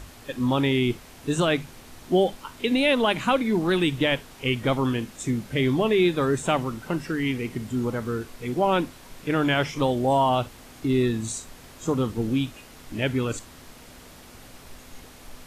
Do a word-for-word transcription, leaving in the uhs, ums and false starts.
that money is like, well, in the end, like, how do you really get a government to pay money? They're a sovereign country. They could do whatever they want. International law is sort of a weak, nebulous